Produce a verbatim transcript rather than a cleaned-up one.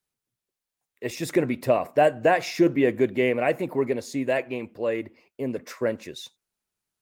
it's just going to be tough. That that should be a good game, and I think we're going to see that game played in the trenches.